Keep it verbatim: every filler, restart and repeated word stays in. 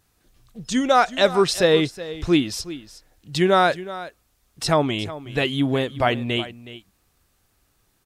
Do not, do ever, not say, ever say, please, please, do not, do not tell me, tell me that you went that you by, went Nate by Nate